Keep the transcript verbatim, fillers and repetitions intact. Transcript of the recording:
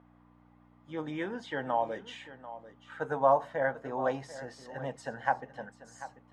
You'll use your knowledge for the welfare of the oasis and its inhabitants.